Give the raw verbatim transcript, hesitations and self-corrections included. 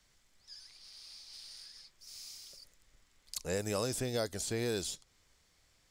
And the only thing I can say is